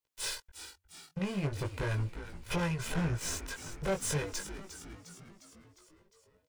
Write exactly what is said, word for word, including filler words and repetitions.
Me and the pen, flying fast, that's it.